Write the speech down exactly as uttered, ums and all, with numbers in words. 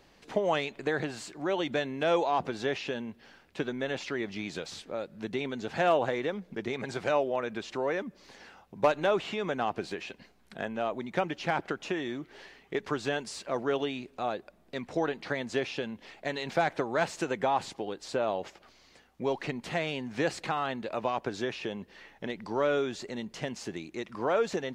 point, there has really been no opposition to the ministry of Jesus. Uh, the demons of hell hate him. The demons of hell want to destroy him, but no human opposition. And uh, when you come to chapter two, it presents a really uh, important transition. And in fact, the rest of the gospel itself will contain this kind of opposition, and it grows in intensity. It grows in